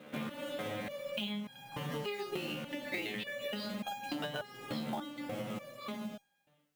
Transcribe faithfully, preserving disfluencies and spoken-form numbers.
And clearly the creators are just fucking with us at this point.